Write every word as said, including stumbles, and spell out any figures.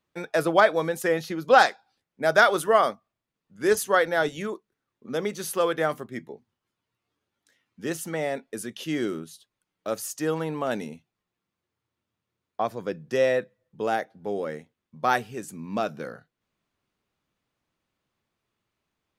as a white woman saying she was black. Now, that was wrong. This right now, you, let me just slow it down for people. This man is accused of stealing money off of a dead black boy by his mother.